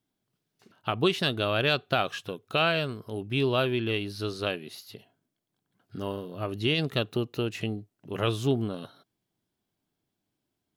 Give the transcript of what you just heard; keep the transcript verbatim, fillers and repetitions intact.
Обычно говорят так, что Каин убил Авеля из-за зависти. Но Авдеенко тут очень разумно